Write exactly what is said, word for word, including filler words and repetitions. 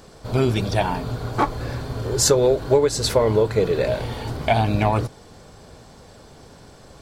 moving time. So where was this farm located at? Uh, north.